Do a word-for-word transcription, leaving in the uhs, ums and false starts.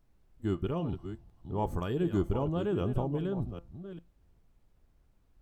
Gudbrand. Det var flere Gudbrand der i den familien.